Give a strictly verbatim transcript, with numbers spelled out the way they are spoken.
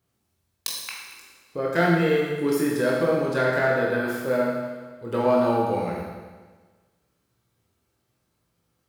Ƒe ka mi kosi dze eƒe modzakaɖeɖe ƒe dɔwɔnawo gɔme?